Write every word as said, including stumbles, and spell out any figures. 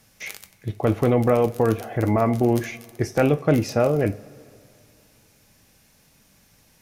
el cual fue nombrado por Hermann Busch, está localizado en el